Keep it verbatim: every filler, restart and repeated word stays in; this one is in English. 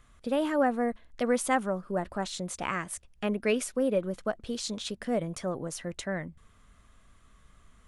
Today, however, there were several who had questions to ask, and Grace waited with what patience she could until it was her turn.